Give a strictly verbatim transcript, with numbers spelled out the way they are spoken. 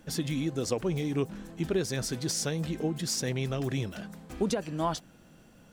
de idas ao banheiro e presença de sangue ou de sêmen na urina. O diagnóstico